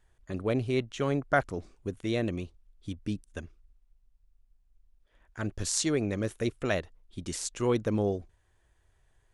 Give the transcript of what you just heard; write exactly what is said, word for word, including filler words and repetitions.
and when he had joined battle with the enemy, he beat them. And pursuing them as they fled, he destroyed them all.